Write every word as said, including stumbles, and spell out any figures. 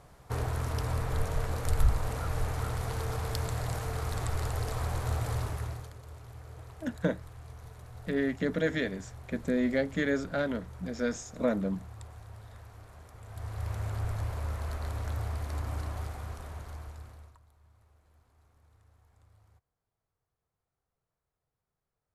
Eh, ¿qué prefieres? ¿Que te digan que eres... Ah, no, esa es random.